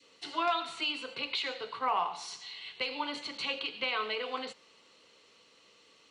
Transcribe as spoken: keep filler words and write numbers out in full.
The world sees a picture of the cross. They want us to take it down. They don't want us